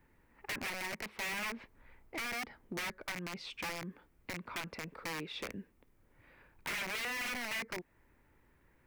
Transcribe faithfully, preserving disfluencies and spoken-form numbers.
at my nine to five and work on my stream and content creation. I really want to work